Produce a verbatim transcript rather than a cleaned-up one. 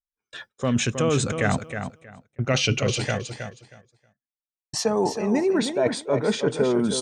From Chateau's account. Auguste Chateau's account. So, in many respects, Auguste Chateau's